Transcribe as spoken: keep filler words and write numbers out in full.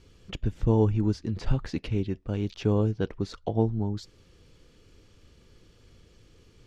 before he was intoxicated by a joy that was almost